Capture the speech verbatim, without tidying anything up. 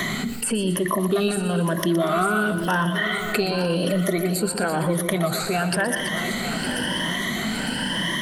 Sí, que cumplan la normativa A P A, que entreguen sus trabajos, que no sean, ¿sabes?